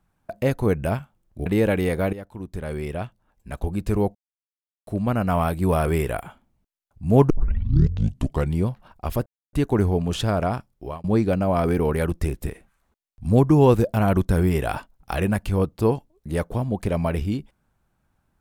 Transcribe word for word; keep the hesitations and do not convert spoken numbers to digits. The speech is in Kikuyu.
ekwenda rĩera rĩega rĩa kũrutĩra wĩra na kũgitĩrwo kumana na wagi wa wĩra. Mũndũ mũtukanio abatiĩ kũrĩhwo mũcara wa mũigana wa wĩra ũrĩa arutĩte. Mũndũ wothe araruta wĩra arĩ na kĩhoto gĩa kwamũkĩra marĩhi